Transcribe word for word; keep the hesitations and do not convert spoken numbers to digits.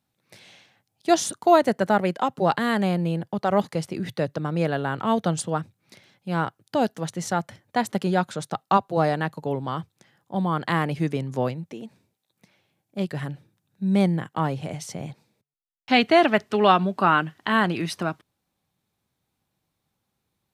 Jos koet, että tarvit apua ääneen, niin ota rohkeasti yhteyttä, mä mielellään autan sua. Ja toivottavasti saat tästäkin jaksosta apua ja näkökulmaa omaan äänihyvinvointiin. Eiköhän mennä aiheeseen. Hei, tervetuloa mukaan Ääniystävä